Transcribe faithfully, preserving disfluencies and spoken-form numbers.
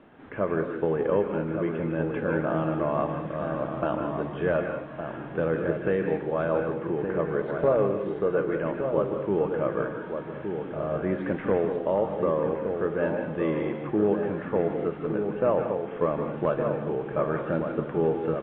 cover is fully open, we can then turn on and off uh, fountains and jets that are disabled while the pool cover is closed so that we don't flood the pool cover. Uh, these controls also prevent the pool control system itself from flooding the pool cover, since the pool system